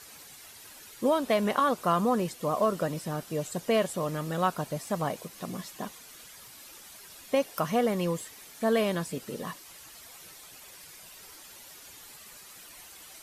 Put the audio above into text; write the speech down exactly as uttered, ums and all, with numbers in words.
Luonteemme alkaa monistua organisaatiossa persoonamme lakatessa vaikuttamasta. Pekka Helenius ja Leena Sipilä.